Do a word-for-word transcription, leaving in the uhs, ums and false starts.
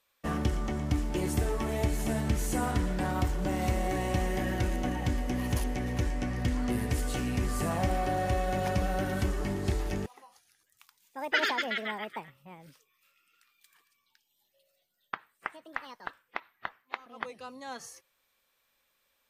Pakita ko sa akin, hindi ko makakita. Yan. Setting ko kaya to. Mga kaboy kamnyas.